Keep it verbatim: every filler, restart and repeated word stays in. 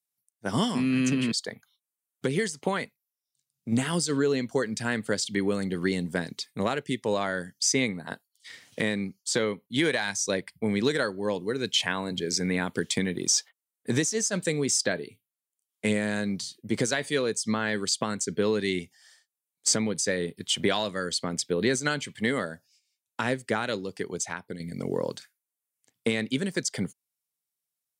Oh, mm. that's interesting. But here's the point. Now's a really important time for us to be willing to reinvent. And a lot of people are seeing that. And so you had asked, like, when we look at our world, what are the challenges and the opportunities? This is something we study. And because I feel it's my responsibility, some would say it should be all of our responsibility. As an entrepreneur, I've got to look at what's happening in the world. And even if it's conf-